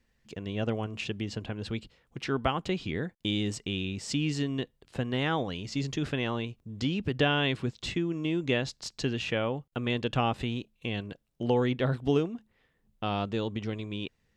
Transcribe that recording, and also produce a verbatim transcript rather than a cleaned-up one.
and the other one should be sometime this week. What you're about to hear is a season finale, season two finale, deep dive with two new guests to the show, Amanda Toffee and Lori Darkbloom. Uh, they'll be joining me